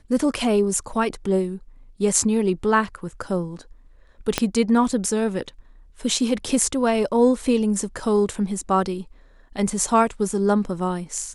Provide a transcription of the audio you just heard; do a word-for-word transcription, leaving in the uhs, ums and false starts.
Little Kay was quite blue, yes, nearly black with cold, but he did not observe it, for she had kissed away all feelings of cold from his body, and his heart was a lump of ice.